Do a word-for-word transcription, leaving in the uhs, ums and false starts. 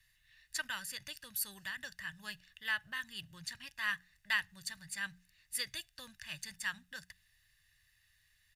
Trong đó, diện tích tôm sú đã được thả nuôi là ba nghìn bốn trăm héc ta, đạt một trăm phần trăm. Diện tích tôm thẻ chân trắng được